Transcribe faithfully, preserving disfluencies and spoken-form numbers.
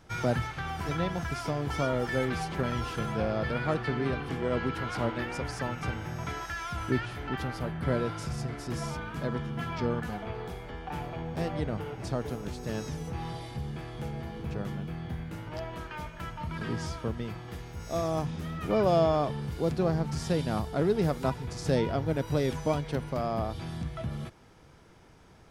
but the name of the songs are very strange, and uh, they're hard to read and figure out which ones are names of songs and which which ones are credits, since it's everything in German, and you know it's hard to understand German, at least for me. Uh, well, uh, what do I have to say now? I really have nothing to say. I'm gonna play a bunch of uh,